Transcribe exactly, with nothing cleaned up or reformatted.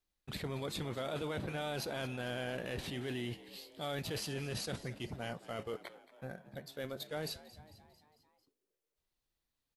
to come and watch some of our other webinars, and uh, if you really are interested in this stuff, then keep an eye out for our book. Uh, thanks very much, guys.